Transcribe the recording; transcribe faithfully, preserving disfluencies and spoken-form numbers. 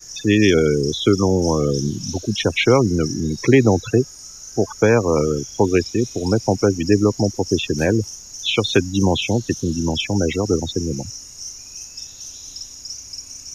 c'est, euh, selon euh, beaucoup de chercheurs, une, une clé d'entrée pour faire euh, progresser, pour mettre en place du développement professionnel sur cette dimension qui est une dimension majeure de l'enseignement.